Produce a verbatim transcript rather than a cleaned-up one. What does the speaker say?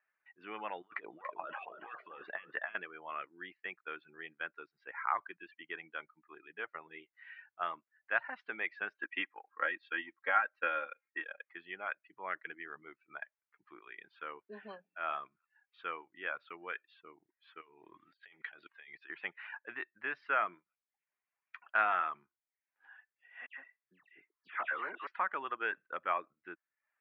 is we want to look at whole workflows end to end, and we want to rethink those and reinvent those and say, how could this be getting done completely differently? Um, that has to make sense to people, right? So you've got to, yeah, because you're not, people aren't going to be removed from that completely, and so, mm-hmm. um, so yeah, so what, so so the same kinds of things that you're saying. This, um, um, let's talk a little bit about the